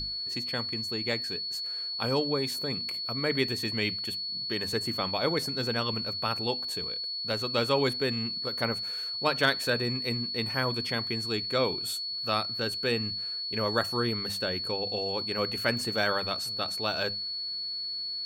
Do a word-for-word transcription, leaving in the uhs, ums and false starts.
His Champions League exits, I always think, and maybe this is me just being a City fan, but I always think there's an element of bad luck to it. There's there's always been kind of, like Jack said, in, in, in how the Champions League goes, that there's been, you know, a refereeing mistake or, or you know, a defensive error that's that's led a